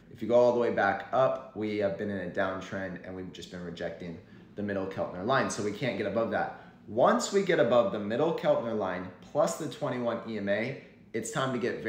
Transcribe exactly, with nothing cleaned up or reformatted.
If you go all the way back up, we have been in a downtrend and we've just been rejecting the middle Keltner line. So we can't get above that. Once we get above the middle Keltner line plus the twenty-one E M A, it's time to get very